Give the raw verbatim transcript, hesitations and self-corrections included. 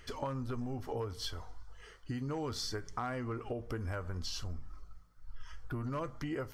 on the move also. He knows that I will open heaven soon. Do not be afraid.